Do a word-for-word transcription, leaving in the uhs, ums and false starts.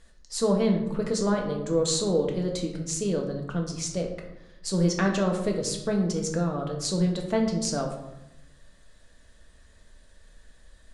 Saw him, quick as lightning, draw a sword hitherto concealed in a clumsy stick, saw his agile figure spring to his guard, and saw him defend himself